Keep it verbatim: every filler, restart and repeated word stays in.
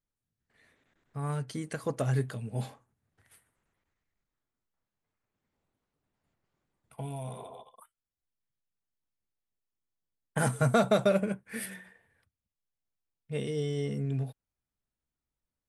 ああ、聞いたことあるかも。ああ。ええ、も